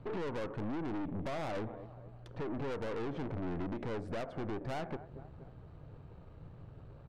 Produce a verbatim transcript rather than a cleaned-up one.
take care of our community by taking care of our Asian community, because that's where the attack is.